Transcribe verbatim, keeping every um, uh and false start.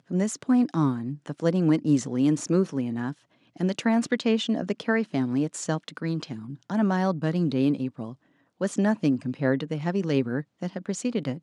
From this point on, the flitting went easily and smoothly enough, and the transportation of the Carey family itself to Greentown on a mild budding day in April was nothing compared to the heavy labor that had preceded it.